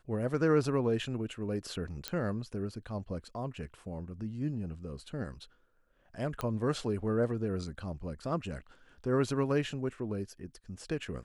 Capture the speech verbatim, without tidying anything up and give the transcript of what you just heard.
Wherever there is a relation which relates certain terms, there is a complex object formed of the union of those terms. And conversely, wherever there is a complex object, there is a relation which relates its constituents.